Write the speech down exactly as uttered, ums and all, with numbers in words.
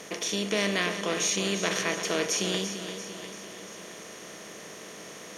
ترکیب نقاشی و خطاطی